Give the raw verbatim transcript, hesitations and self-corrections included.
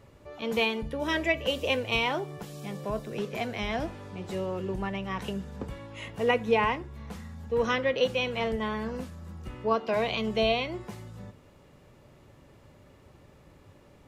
And then, two hundred eighty milliliters. Yan po, two hundred eighty milliliters. Medyo luma na yung aking lalagyan. two hundred eighty milliliters ng water. And then,